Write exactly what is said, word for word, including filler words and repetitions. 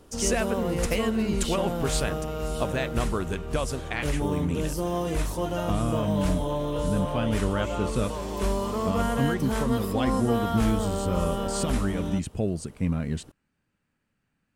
seven, ten, twelve percent of that number that doesn't actually mean it. Um, and then finally, to wrap this up, uh, I'm reading from the Wide World of News' uh, summary of these polls that came out yesterday.